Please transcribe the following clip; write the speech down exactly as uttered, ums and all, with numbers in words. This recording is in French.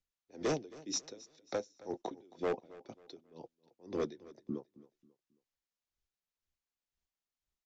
La mère de Christophe passe en coup de vent à l'appartement pour rendre des vêtements.